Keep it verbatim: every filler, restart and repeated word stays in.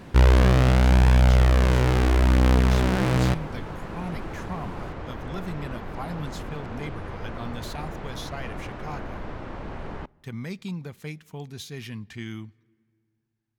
Experiencing the chronic trauma of living in a violence-filled neighborhood on the southwest side of Chicago, to making the fateful decision to